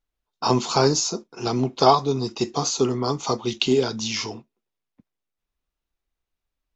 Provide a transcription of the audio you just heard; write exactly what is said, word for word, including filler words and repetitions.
En France, la moutarde n'était pas seulement fabriquée à Dijon.